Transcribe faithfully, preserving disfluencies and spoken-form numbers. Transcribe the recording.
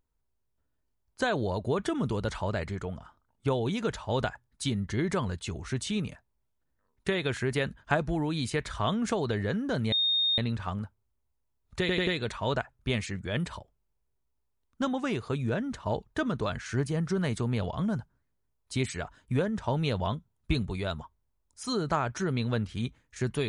在我国这么多的朝代之中啊，有一个朝代仅执政了九十七年，这个时间还不如一些长寿的人的年龄长呢。这这个朝代便是元朝。那么为何元朝这么短时间之内就灭亡了呢？其实啊，元朝灭亡并不冤枉，四大致命问题是最